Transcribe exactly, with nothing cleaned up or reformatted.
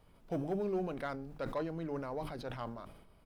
ผมก็เพิ่งรู้เหมือนกันแต่ก็ยังไม่รู้นะว่าใครจะทำอ่ะ